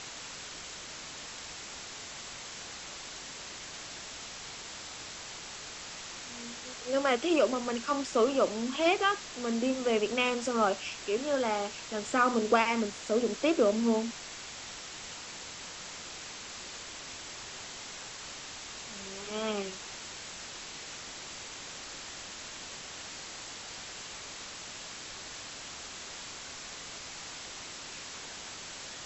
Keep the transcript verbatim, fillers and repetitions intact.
Nhưng mà thí dụ mà mình không sử dụng hết á, mình đi về Việt Nam xong rồi kiểu như là lần sau mình qua mình sử dụng tiếp được không Hương? À,